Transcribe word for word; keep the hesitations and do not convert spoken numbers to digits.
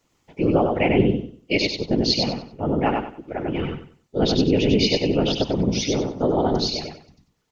L'activitat del Premi és potenciar, valorar i premiar les millors iniciatives de promoció del valencià.